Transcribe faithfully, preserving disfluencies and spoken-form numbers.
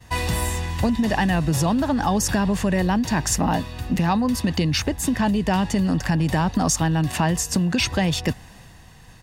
Und mit einer besonderen Ausgabe vor der Landtagswahl. Wir haben uns mit den Spitzenkandidatinnen und Kandidaten aus Rheinland-Pfalz zum Gespräch getroffen.